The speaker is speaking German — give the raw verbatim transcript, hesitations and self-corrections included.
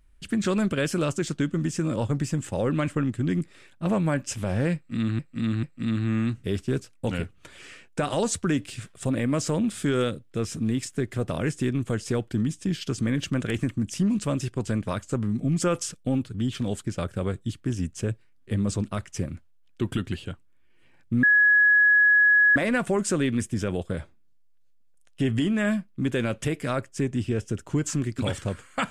Ich bin schon ein presselastischer Typ, ein bisschen, auch ein bisschen faul, manchmal im Kündigen, aber mal zwei. Mhm, mhm, mhm. Echt jetzt? Okay. Nee. Der Ausblick von Amazon für das nächste Quartal ist jedenfalls sehr optimistisch. Das Management rechnet mit siebenundzwanzig Prozent Wachstum im Umsatz und wie ich schon oft gesagt habe, ich besitze Amazon-Aktien. Du Glücklicher. Mein Erfolgserlebnis dieser Woche. Gewinne mit einer Tech-Aktie, die ich erst seit kurzem gekauft habe.